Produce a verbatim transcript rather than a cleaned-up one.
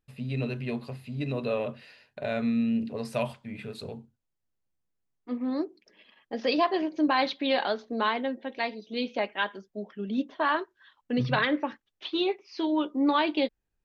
oder Biografien oder, ähm, oder Sachbücher so. Mhm. Also ich habe das jetzt zum Beispiel aus meinem Vergleich, ich lese ja gerade das Buch Lolita und ich war Mhm. einfach viel zu neugierig